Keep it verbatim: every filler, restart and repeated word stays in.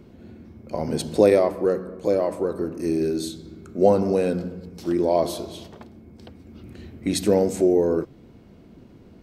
Um, his playoff rec- playoff record is one win, three losses. He's thrown for